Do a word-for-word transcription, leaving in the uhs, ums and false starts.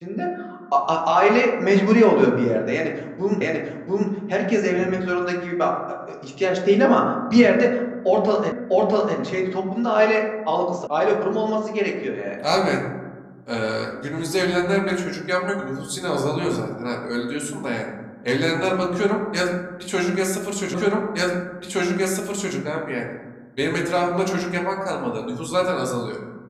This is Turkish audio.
Şimdi aile mecburi oluyor bir yerde. Yani bunun yani bunun herkes evlenmek zorunda gibi bir ihtiyaç değil ama bir yerde orta orta şey toplumda aile algısı, aile kurumu olması gerekiyor yani. Abi e, günümüzde evlenenler bile çocuk yapmıyor, nüfus yine azalıyor zaten abi. Öyle diyorsun da yani. Evlenenler bakıyorum ya bir çocuk ya sıfır çocuk bakıyorum ya bir çocuk ya sıfır çocuk abi yani. Benim etrafımda çocuk yapan kalmadı. Nüfus zaten azalıyor.